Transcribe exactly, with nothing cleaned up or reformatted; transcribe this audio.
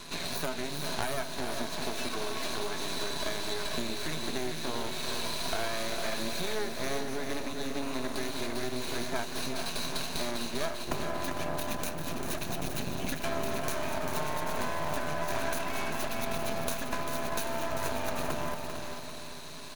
Sorry, I actually was supposed to go to the wedding, but I'm free today, so I am here, and we're going to be leaving in a bit and waiting for a taxi, and yeah.